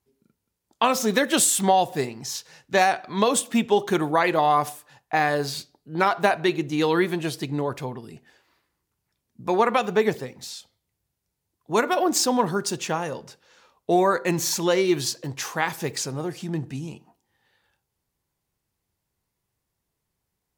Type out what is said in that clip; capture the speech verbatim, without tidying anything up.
honestly, they're just small things that most people could write off as not that big a deal or even just ignore totally. But what about the bigger things? What about when someone hurts a child or enslaves and traffics another human being?